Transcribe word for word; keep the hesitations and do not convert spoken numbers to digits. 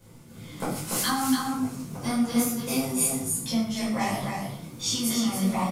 Um, and this is Ginger Red. She's in red.